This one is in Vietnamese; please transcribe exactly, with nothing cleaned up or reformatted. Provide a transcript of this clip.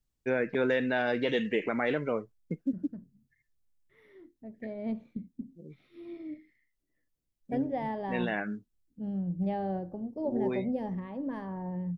chưa chưa lên ờ, gia đình Việt là may lắm rồi. Ok. Tính ra Nên là là ừ, nhờ cũng cuối cùng là cũng vui. nhờ Hải mà